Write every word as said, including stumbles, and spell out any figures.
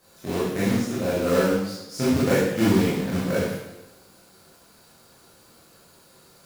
So things that I learned simply by doing and by